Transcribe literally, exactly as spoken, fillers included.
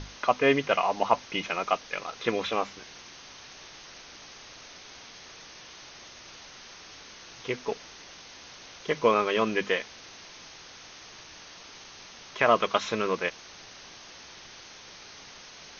過程見たらあんまハッピーじゃなかったような気もしますね。結構結構なんか読んでてキャラとか死ぬので